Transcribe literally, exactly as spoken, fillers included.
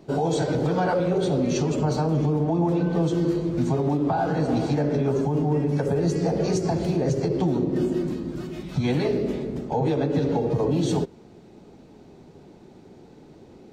O sea que fue maravilloso, mis shows pasados fueron muy bonitos y fueron muy padres, mi gira anterior fue muy bonita, pero esta, esta gira, este tour, tiene obviamente el compromiso